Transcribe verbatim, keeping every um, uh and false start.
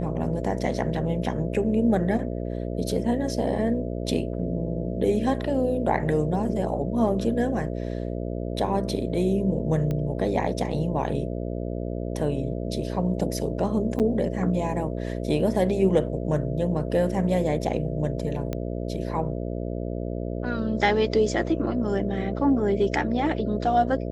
hoặc là người ta chạy chậm chậm chậm chậm chung với mình á, thì chị thấy nó sẽ chị đi hết cái đoạn đường đó sẽ ổn hơn. Chứ nếu mà cho chị đi một mình một cái giải chạy như vậy thì chị không thực sự có hứng thú để tham gia đâu. Chị có thể đi du lịch một mình, nhưng mà kêu tham gia giải chạy một mình thì là chị không. Ừ, tại vì tùy sở thích mỗi người mà, có người thì cảm giác enjoy với